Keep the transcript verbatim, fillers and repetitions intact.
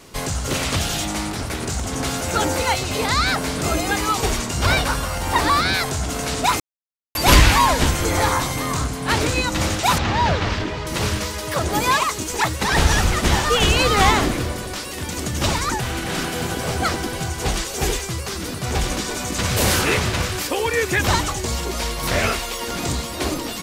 昇竜拳